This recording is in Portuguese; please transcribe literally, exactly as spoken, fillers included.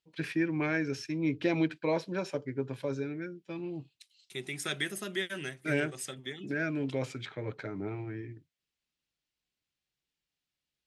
eu prefiro mais, assim, e quem é muito próximo já sabe o que, que eu tô fazendo mesmo, então não... Quem tem que saber, tá sabendo, né? Quem é, não tá sabendo... É, não gosta de colocar, não, e...